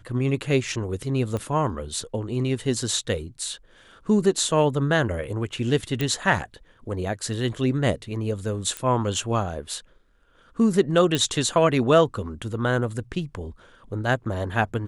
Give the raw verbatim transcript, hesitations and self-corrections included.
communication with any of the farmers on any of his estates, who that saw the manner in which he lifted his hat when he accidentally met any of those farmers' wives, who that noticed his hearty welcome to the man of the people when that man happened